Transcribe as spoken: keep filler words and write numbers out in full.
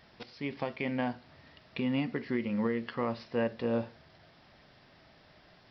Let's see if I can uh, get an amperage reading right across that uh,